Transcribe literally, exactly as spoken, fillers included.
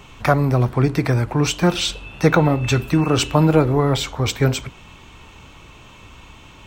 El camp de la política de clústers té com a objectiu respondre a dues qüestions.